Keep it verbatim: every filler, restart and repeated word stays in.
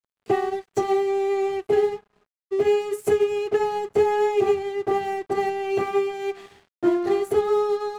laissez batailler, batailler, la raison